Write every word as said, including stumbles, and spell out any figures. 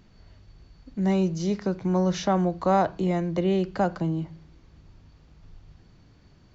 найди как малыша мука и андрей как они